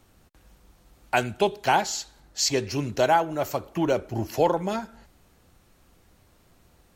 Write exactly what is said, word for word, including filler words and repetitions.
En tot cas, s'hi adjuntarà una factura proforma